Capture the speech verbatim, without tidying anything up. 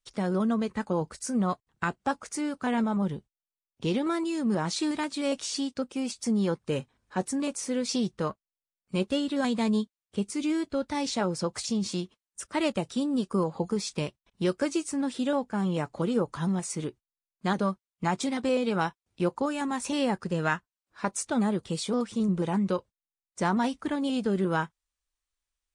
北魚のメタコを靴の圧迫痛から守る。ゲルマニウムアシューラ樹液シート吸湿によって発熱するシート。寝ている間に血流と代謝を促進し、疲れた筋肉をほぐして、翌日の疲労感や凝りを緩和する。など、ナチュラベーレは、横山製薬では、初となる化粧品ブランド。ザ・マイクロニードルは、